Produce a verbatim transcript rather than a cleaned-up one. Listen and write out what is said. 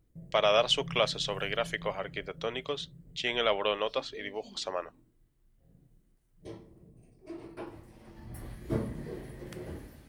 Para dar sus clases sobre gráficos arquitectónicos, Chin elaboró notas y dibujos a mano.